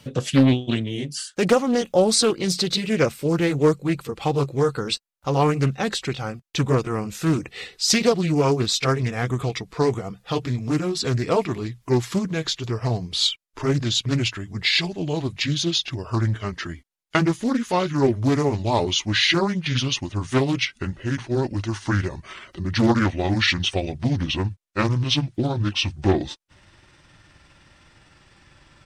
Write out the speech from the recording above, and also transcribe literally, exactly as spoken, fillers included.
the fuel he needs. The government also instituted a four-day work week for public workers, allowing them extra time to grow their own food. C W O is starting an agricultural program helping widows and the elderly grow food next to their homes. Pray this ministry would show the love of Jesus to a hurting country. And a forty-five-year-old widow in Laos was sharing Jesus with her village and paid for it with her freedom. The majority of Laotians follow Buddhism, animism, or a mix of both.